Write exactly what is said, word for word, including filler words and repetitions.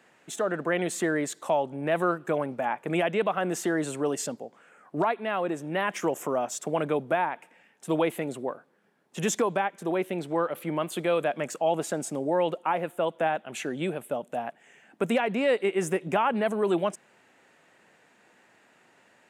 We started a brand new series called Never Going Back. And the idea behind this series is really simple. Right now, it is natural for us to want to go back to the way things were. To just go back to the way things were a few months ago, that makes all the sense in the world. I have felt that. I'm sure you have felt that. But the idea is that God never really wants